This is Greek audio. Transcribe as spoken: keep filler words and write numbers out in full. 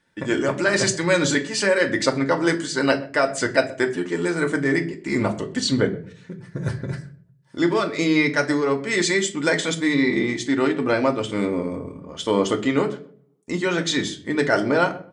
Και απλά είσαι στημένος εκεί σε Reddit. Ξαφνικά βλέπεις ένα κάτι σε κάτι τέτοιο και λες ρε Φεντερίκη, τι είναι αυτό, τι συμβαίνει. Λοιπόν, η κατηγοροποίηση, τουλάχιστον στη, στη ροή των πραγμάτων στο, στο, στο keynote, είχε ως εξής. Είναι καλημέρα,